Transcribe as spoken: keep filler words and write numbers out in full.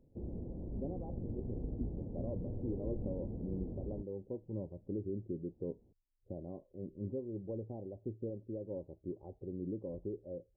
Da una parte invece sì, questa roba, sì, una volta ho, parlando con qualcuno ho fatto l'esempio e ho detto, cioè no, un, un gioco che vuole fare la stessa identica cosa più altre mille cose è